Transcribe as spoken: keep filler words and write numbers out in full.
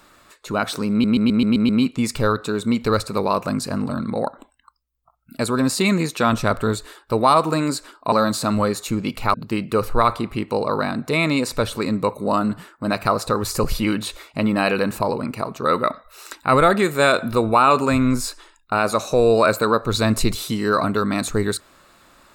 to actually meet, meet, meet, meet, meet these characters, meet the rest of the wildlings, and learn more. As we're going to see in these Jon chapters, the wildlings are in some ways to the Cal- the Dothraki people around Dany, especially in Book One, when that Kalistar was still huge and united and following Khal Drogo. I would argue that the wildlings as a whole, as they're represented here under Mance Rayder's